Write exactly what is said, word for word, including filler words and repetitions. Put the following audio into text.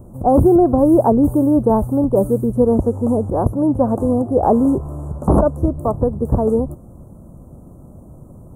ऐसे में भाई अली के लिए जैस्मिन कैसे पीछे रह सकती हैं। जैस्मिन चाहती हैं कि अली सबसे परफेक्ट दिखाई दें,